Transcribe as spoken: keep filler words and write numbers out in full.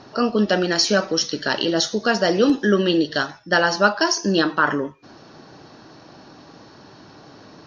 En contaminació acústica i les cuques de llum lumínica, de les vaques ni en parlo.